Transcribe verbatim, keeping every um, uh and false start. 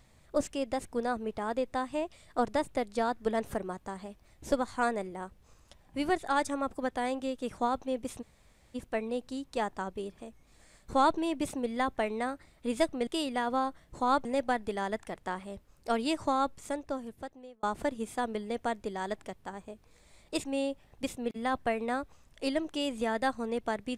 उसके दस गुनाह मिटा देता है और दस दर्जात बुलंद फरमाता है। सुबहान अल्लाह। व्यूअर्स, आज हम आपको बताएंगे कि ख्वाब में बिस्मिल्लाह पढ़ने की क्या ताबीर है। ख्वाब में बिस्मिल्लाह पढ़ना रिज़्क़ मिलने के अलावा ख्वाब मिलने पर दिलालत करता है और ये ख्वाब संत और हिफ़त में वाफर हिस्सा मिलने पर दिलालत करता है। इसमें बिस्मिल्लाह पढ़ना इल्म के ज़्यादा होने पर भी